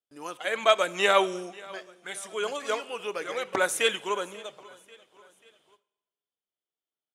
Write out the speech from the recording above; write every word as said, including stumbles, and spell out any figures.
Aimba ba niaou mais siko yango yango placer likolo ba ninga